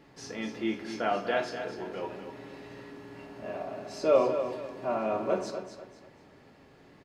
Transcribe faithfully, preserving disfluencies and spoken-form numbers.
This antique style desk that we're building. Uh, so uh, let's. let's